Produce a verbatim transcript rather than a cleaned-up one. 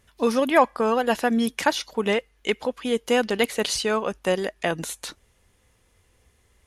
Aujourd'hui encore, la famille Crash-Croulet est propriétaire de l'Excelsior Hotel Ernst.